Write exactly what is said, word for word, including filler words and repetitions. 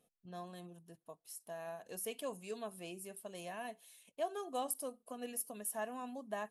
Não lembro de Popstar. Eu sei que eu vi uma vez e eu falei, ah, eu não gosto quando eles começaram a mudar